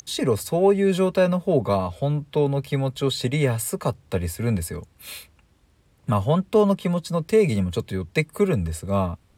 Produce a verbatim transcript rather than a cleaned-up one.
しろそういう状態の方が本当の気持ちを知りやすかったりするんですよ。まあ本当の気持ちの定義にもちょっと寄ってくるんですが、